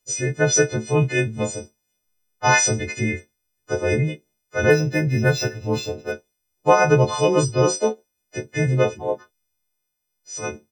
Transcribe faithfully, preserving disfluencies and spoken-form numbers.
هتلاقي نفسك الفرونت اند مثلا احسن بكتير، فاهمني؟ فلازم تدي لنفسك الفرصه لده، بعد ما تخلص دراستك تبتدي بقى في المواقع.